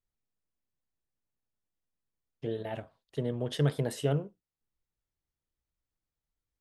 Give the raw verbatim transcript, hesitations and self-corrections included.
Claro, tiene mucha imaginación.